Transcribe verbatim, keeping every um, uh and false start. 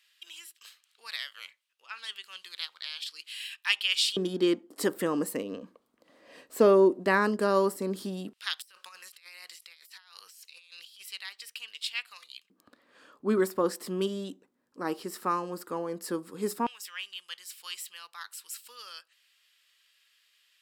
And he's, whatever. I'm not even going to do that with Ashley. I guess she needed to film a scene. So Don goes and he pops up on his dad at his dad's house. And he said, I just came to check on you. We were supposed to meet. Like his phone was going to, his phone was ringing, but his voicemail box was full.